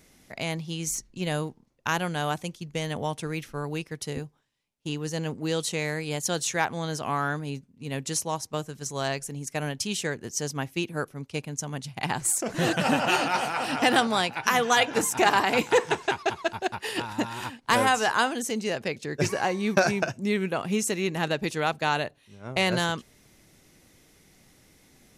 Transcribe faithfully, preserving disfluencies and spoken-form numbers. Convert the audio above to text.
and he's, you know, I don't know, I think he'd been at Walter Reed for a week or two. He was in a wheelchair. He had still had shrapnel in his arm. He, you know, just lost both of his legs, and he's got on a T-shirt that says, "My feet hurt from kicking so much ass." And I'm like, I like this guy. I have it. I'm going to send you that picture because you, you, you don't. He said he didn't have that picture. I've got it. No, and um,